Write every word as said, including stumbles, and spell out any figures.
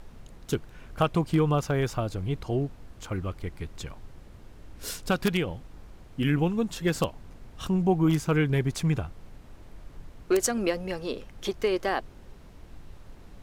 즉 가토 기요마사의 사정이 더욱 절박했겠죠. 자, 드디어 일본군 측에서 항복 의사를 내비칩니다. 의정 몇 명이 기때에다